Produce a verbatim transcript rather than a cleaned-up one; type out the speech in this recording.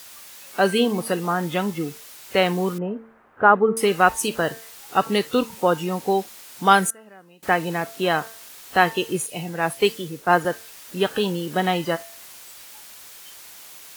عظیم مسلمان جنگجو تیمور نے کابل سے واپسی پر اپنے ترک فوجیوں کو مانسہرہ میں تعینات کیا تاکہ اس اہم راستے کی حفاظت یقینی بنائی جائے۔